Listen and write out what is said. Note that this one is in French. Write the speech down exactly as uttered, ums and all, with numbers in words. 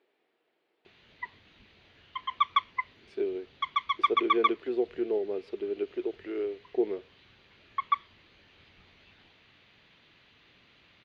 C'est vrai. Et ça devient de plus en plus normal, ça devient de plus en plus euh, commun.